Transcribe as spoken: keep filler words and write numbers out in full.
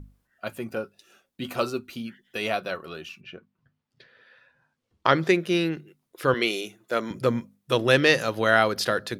I think that because of Pete, they had that relationship. I'm thinking for me, the the the limit of where I would start to